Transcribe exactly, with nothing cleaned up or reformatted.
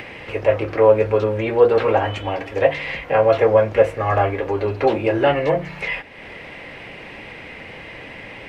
thirty pro ಆಗಿರ್ಬೋದು, ವಿವೋದವರು launch ಮಾಡ್ತಿದ್ದಾರೆ, ಮತ್ತು ಒನ್ ಪ್ಲಸ್ ನಾಡ್ ಆಗಿರ್ಬೋದು ತು ಎಲ್ಲನೂ